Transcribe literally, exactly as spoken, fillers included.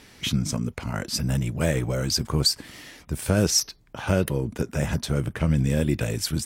on the pirates in any way, whereas, of course, the first hurdle that they had to overcome in the early days was